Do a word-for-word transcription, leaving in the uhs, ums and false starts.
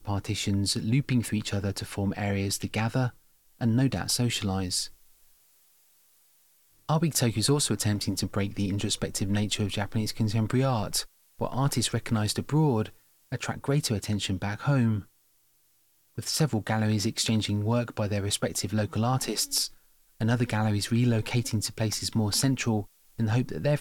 partitions looping through each other to form areas to gather and no doubt socialise. Abitoku is also attempting to break the introspective nature of Japanese contemporary art, where artists recognised abroad attract greater attention back home. With several galleries exchanging work by their respective local artists, and other galleries relocating to places more central in the hope that their